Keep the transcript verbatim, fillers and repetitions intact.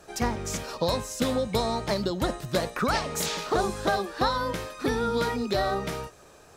Tax, also a ball and a whip that cracks. Ho, ho, ho, who wouldn't go?